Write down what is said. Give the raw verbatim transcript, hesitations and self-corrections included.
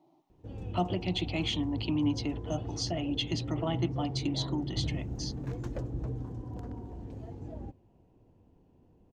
Public education in the community of Purple Sage is provided by two school districts.